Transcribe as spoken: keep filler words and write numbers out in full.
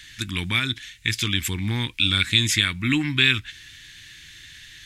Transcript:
global. Esto lo informó la agencia Bloomberg.